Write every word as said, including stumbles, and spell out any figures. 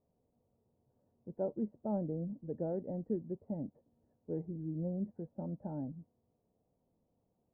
Without responding, the guard entered the tent, where he remained for some time.